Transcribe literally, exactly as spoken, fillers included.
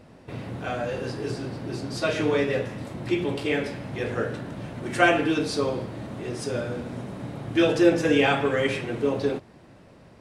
uh, is, is, is in such a way that people can't get hurt. We try to do it so it's uh, built into the operation and built in.